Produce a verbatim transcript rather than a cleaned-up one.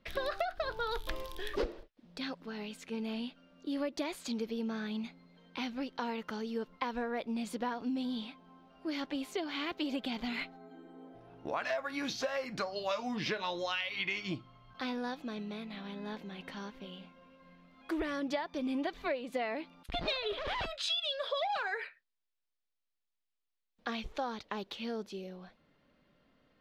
Don't worry, Skune. You are destined to be mine. Every article you have ever written is about me. We'll be so happy together. Whatever you say, delusional lady. I love my men how I love my coffee. Ground up and in the freezer. Skune, you cheating whore! I thought I killed you.